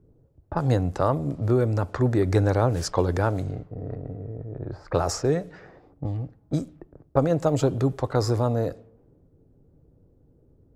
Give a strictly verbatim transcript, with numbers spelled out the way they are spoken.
Pamiętam, byłem na próbie generalnej z kolegami z klasy i pamiętam, że był pokazywany